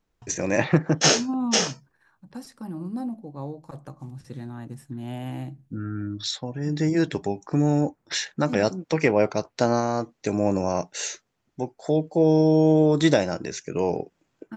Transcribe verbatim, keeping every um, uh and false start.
ですよね。うん。確かに女の子が多かったかもしれないですね。うん、それで言うと僕もなんかやっとけばよかったなって思うのは、僕高校時代なんですけど、